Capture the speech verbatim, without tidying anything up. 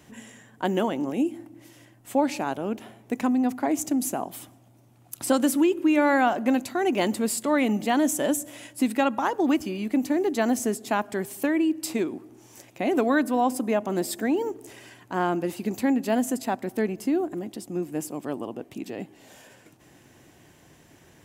unknowingly, foreshadowed the coming of Christ himself. So this week we are uh, going to turn again to a story in Genesis. So if you've got a Bible with you, you can turn to Genesis chapter thirty-two. Okay, the words will also be up on the screen. Um, but if you can turn to Genesis chapter thirty-two, I might just move this over a little bit, P J.